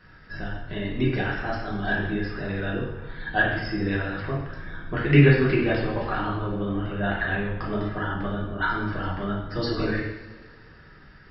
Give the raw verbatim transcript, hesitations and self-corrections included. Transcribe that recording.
dhiigga cas ama R B S ka la yiraahdo R B C la yiraahdo afwan marka dhiiggaas markay gaarto qofka calaamado badan marka laga arkayo qandhada faraha badan madax xanuun faraha badan taasoo kale